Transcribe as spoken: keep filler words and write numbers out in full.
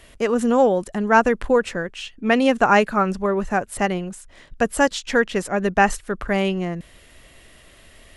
It was an old and rather poor church. Many of the icons were without settings, but such churches are the best for praying in.